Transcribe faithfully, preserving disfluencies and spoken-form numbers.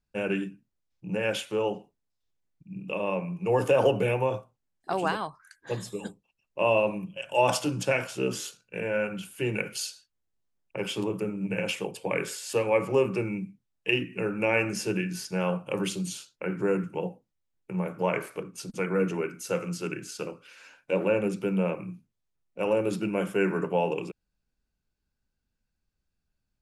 Cincinnati, Nashville, um, North Alabama. Oh, wow. Huntsville, um, Austin, Texas, and Phoenix. I actually lived in Nashville twice. So I've lived in eight or nine cities now ever since I graduated, well, in my life, but since I graduated, seven cities. So Atlanta's been, um, Atlanta's been my favorite of all those.